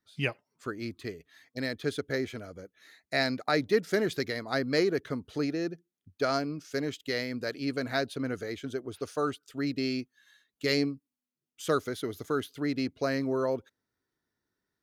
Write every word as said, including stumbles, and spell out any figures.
Yep. For E T in anticipation of it. And I did finish the game. I made a completed, done, finished game that even had some innovations. It was the first three D game surface. It was the first three D playing world.